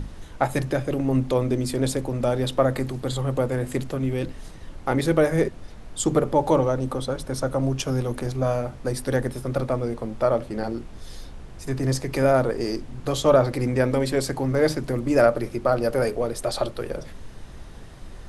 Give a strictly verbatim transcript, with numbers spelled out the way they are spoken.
hacerte hacer un montón de misiones secundarias para que tu personaje pueda tener cierto nivel. A mí se me parece súper poco orgánico, ¿sabes? Te saca mucho de lo que es la, la historia que te están tratando de contar. Al final, si te tienes que quedar eh, dos horas grindeando misiones secundarias, se te olvida la principal, ya te da igual, estás harto ya.